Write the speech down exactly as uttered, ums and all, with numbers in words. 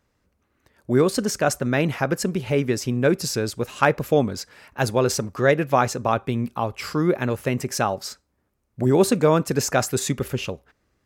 We also discussed the main habits and behaviors he notices with high performers, as well as some great advice about being our true and authentic selves. We also go on to discuss the superficial,